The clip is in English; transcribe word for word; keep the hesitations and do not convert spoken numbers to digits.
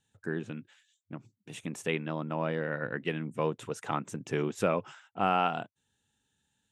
and, you know, Michigan State and Illinois are, are getting votes, Wisconsin too. So, uh,